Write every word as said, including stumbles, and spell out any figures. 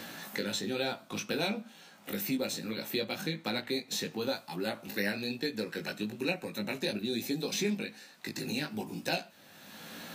que la señora Cospedal reciba al señor García Paje para que se pueda hablar realmente de lo que el Partido Popular, por otra parte, ha venido diciendo siempre, que tenía voluntad